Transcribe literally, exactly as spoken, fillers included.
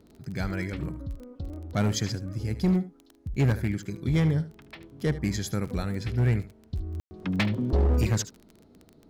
από την κάμερα για vlog. Παρουσίασα την τυχιακή μου, είδα φίλους και οικογένεια και επίσης στο αεροπλάνο για Σαντορίνη. Είχα